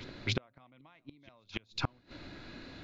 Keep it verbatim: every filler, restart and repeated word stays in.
dot com, and my email is just Tony.